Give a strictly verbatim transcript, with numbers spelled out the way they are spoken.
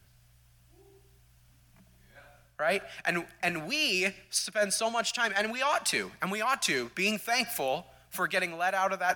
Right? And and we spend so much time, and we ought to, and we ought to, being thankful for getting let out of that